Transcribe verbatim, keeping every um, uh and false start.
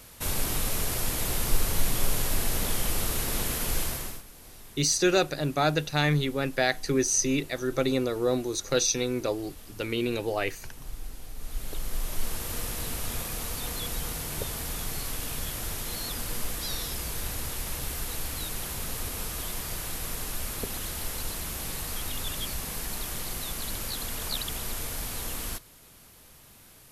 He stood up, and by the time he went back to his seat, everybody in the room was questioning the, the meaning of life.